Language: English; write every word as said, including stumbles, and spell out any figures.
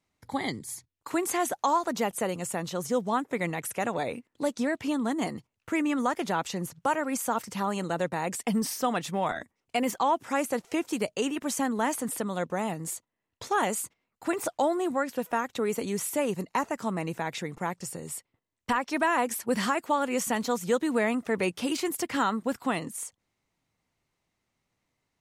Quince. Quince has all the jet-setting essentials you'll want for your next getaway, like European linen, premium luggage options, buttery soft Italian leather bags, and so much more. And is all priced at fifty to eighty percent less than similar brands. Plus, Quince only works with factories that use safe and ethical manufacturing practices. Pack your bags with high-quality essentials you'll be wearing for vacations to come with Quince.